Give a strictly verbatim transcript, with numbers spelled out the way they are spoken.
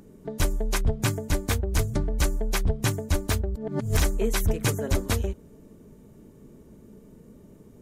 इसके गुजरा हुए